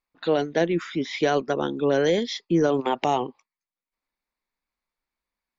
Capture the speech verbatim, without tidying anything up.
El calendari oficial de Bangladesh i del Nepal.